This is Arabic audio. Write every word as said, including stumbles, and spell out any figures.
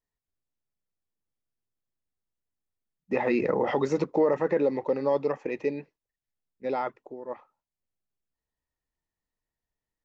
دي حقيقة. وحجوزات الكورة، فاكر لما كنا نقعد نروح فرقتين نلعب كورة؟